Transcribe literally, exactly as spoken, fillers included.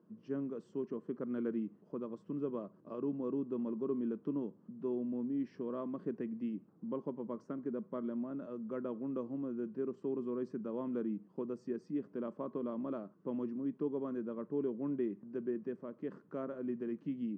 جنگ سوچ او فکر نه لري خو د غستون زبا ارو مرو د ملګرو ملتونو د عمومي شورا مخه تګدي بلخو په پاکستان کې د پارلمان ګډه غونډه هم د ډیرو سور زوري سره دوام لري خو د سیاسي اختلافاتو لامل په مجموعي توګه باندې د غټول غونډې د بې اتفاقی ښکار لیدل کیږي